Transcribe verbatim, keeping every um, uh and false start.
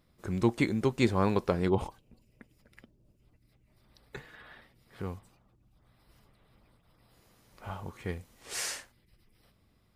금도끼, 은도끼 좋아하는 것도 아니고. 그죠? 아, 오케이.